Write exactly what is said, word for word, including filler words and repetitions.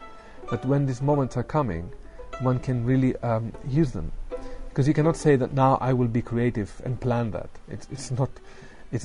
that when these moments are coming, one can really um, use them. Because you cannot say that now I will be creative and plan that. It's, it's not. It's,